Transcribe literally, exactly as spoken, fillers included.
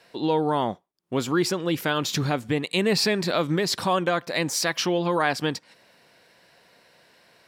Laurent was recently found to have been innocent of misconduct and sexual harassment